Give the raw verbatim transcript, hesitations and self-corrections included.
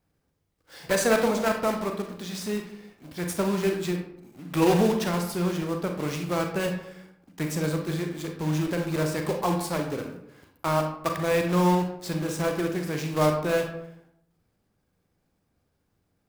Já se na to možná ptám proto, protože si představuji, že, že dlouhou část svého života prožíváte, teď se nezlobte, že, že použiju ten výraz, jako outsider. A pak najednou v sedmdesáti letech zažíváte